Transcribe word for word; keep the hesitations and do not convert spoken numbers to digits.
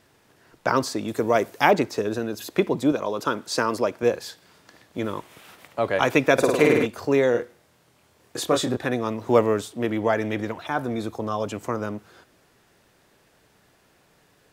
bouncy. You could write adjectives, and it's, people do that all the time. Sounds like this, you know. Okay. I think that's, that's okay, okay to be clear, especially depending on whoever's maybe writing. Maybe they don't have the musical knowledge in front of them.